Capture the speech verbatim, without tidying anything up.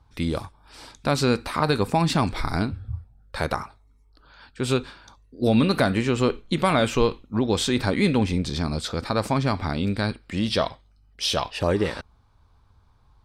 低啊，但是它这个方向盘太大了，就是我们的感觉就是说，一般来说，如果是一台运动型指向的车，它的方向盘应该比较小，小一点。